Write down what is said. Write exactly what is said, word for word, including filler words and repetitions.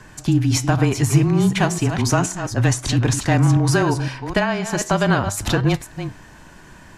Výstavy Zimní čas je tu zas ve Stříbrském muzeu, která je sestavena z předmětů